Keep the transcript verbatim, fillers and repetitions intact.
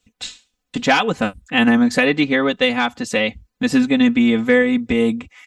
to chat with them, and I'm excited to hear what they have to say. This is going to be a very big